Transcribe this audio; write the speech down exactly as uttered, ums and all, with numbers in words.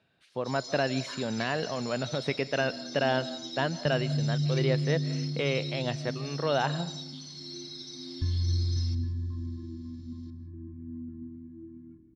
forma tradicional, o bueno, no sé qué tra tra tan tradicional podría ser, eh, en hacerlo en rodajas.